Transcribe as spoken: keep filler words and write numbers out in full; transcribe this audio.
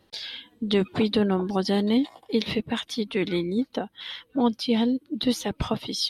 Depuis de nombreuses années, il fait partie de l'élite mondiale de sa profession.